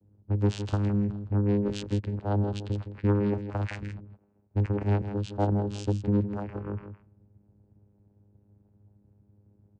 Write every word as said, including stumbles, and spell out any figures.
This time, Harry was speaking almost with a fury of passion, and her aunt was almost subdued by her.